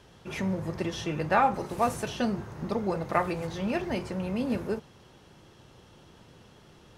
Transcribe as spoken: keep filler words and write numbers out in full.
Почему вот решили, да, вот у вас совершенно другое направление инженерное, и тем не менее вы